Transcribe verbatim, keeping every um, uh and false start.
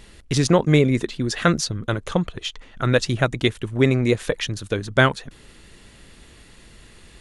It is not merely that he was handsome and accomplished, and that he had the gift of winning the affections of those about him.